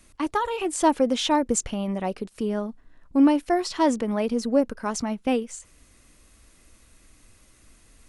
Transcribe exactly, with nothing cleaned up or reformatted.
I thought I had suffered the sharpest pain that I could feel when my first husband laid his whip across my face.